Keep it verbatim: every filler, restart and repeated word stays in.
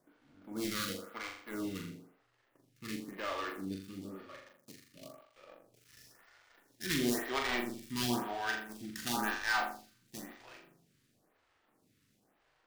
believe it or not, twenty-two and twenty-two dollars, and this one's only like six bucks. So, anyway, go ahead and mow and more, and you can comment out.